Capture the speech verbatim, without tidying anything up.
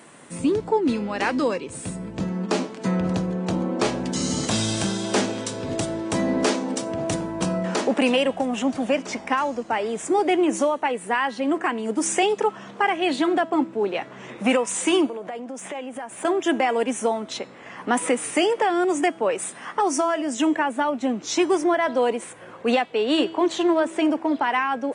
cinco mil moradores. O primeiro conjunto vertical do país modernizou a paisagem no caminho do centro para a região da Pampulha. Virou símbolo da industrialização de Belo Horizonte. Mas sessenta anos depois, aos olhos de um casal de antigos moradores, o I A P I continua sendo comparado